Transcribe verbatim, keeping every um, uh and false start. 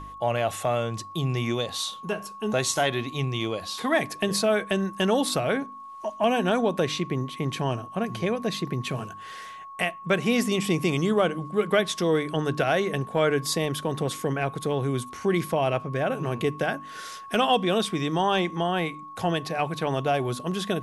on our phones in the U S. That's and they stated in the U S. Correct. And yeah. so and, and also, I don't know what they ship in, in China. I don't care what they ship in China. Uh, but here's the interesting thing, and you wrote a great story on the day and quoted Sam Skontos from Alcatel, who was pretty fired up about it, and I get that. And I'll be honest with you, my my comment to Alcatel on the day was, I'm just going to